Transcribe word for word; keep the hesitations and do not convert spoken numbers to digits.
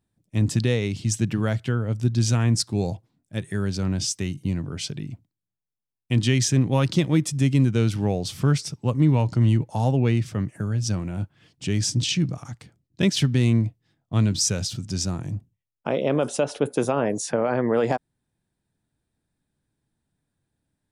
and today he's the director of the design school at Arizona State University. And Jason, well, I can't wait to dig into those roles. First, let me welcome you all the way from Arizona, Jason Schubach. Thanks for being on Obsessed with Design. I am obsessed with design, so I'm really happy.